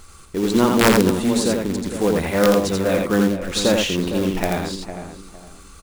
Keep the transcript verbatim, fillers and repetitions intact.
It was not more than a few seconds before the heralds of that grim procession came past.